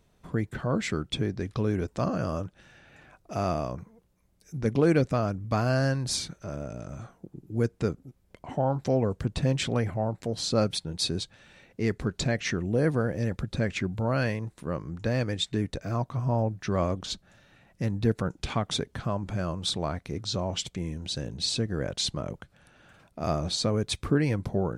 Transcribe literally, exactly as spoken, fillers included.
precursor to the glutathione. Uh, the glutathione binds uh, with the harmful or potentially harmful substances. It protects your liver and it protects your brain from damage due to alcohol, drugs, and different toxic compounds like exhaust fumes and cigarette smoke. Uh, so it's pretty important.